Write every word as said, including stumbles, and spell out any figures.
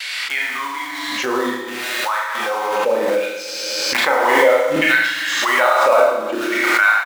In movies, jury, like, you know, twenty minutes. You kind of wait out, you wait outside for the jury to come back.